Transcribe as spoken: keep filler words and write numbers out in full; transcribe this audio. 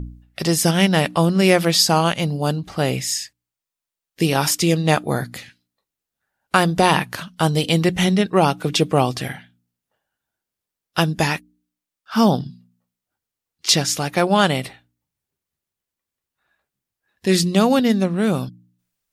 a design I only ever saw in one place, the Ostium Network. I'm back on the independent rock of Gibraltar. I'm back home, just like I wanted. There's no one in the room,